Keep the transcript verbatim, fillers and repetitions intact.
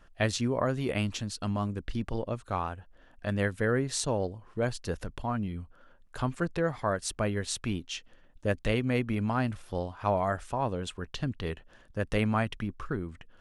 as you are the ancients among the people of God, and their very soul resteth upon you, comfort their hearts by your speech, that they may be mindful how our fathers were tempted, that they might be proved,